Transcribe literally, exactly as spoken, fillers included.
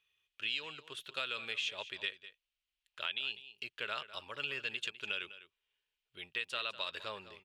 Pre owned పుస్తకాలు అమ్మే shop ఇదే, కానీ ఇక్కడ అమ్మడం లేదని చెప్తున్నారు. వింటే చాలా బాధగా ఉంది.